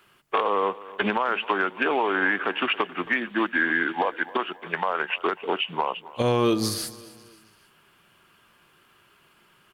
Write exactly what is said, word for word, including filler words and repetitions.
э, понимаю, что я делаю, и хочу, чтобы другие люди в Латвии тоже понимали, что это очень важно.